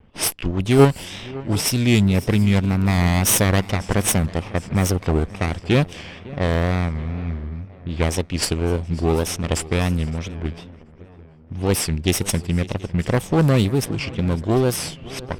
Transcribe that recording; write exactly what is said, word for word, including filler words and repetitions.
студию, усиление примерно на сорок процентов на звуковой карте. Я записываю голос на расстоянии, может быть, восемь-десять сантиметров от микрофона, и вы слышите мой голос спокойно.